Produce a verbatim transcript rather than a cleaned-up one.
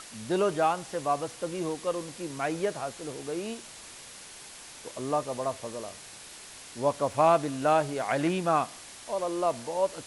دل و جان سے وابستگی ہو کر ان کی معیت حاصل ہو گئی تو اللہ کا بڑا فضل ہے۔ وَكَفَى بِاللَّهِ عَلِيمًا، اور اللہ بہت